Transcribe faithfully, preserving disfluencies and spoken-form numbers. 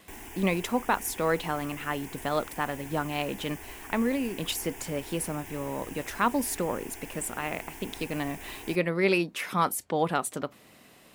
You know, you talk about storytelling and how you developed that at a young age, and I'm really interested to hear some of your, your travel stories, because I, I think you're gonna you're gonna really transport us to the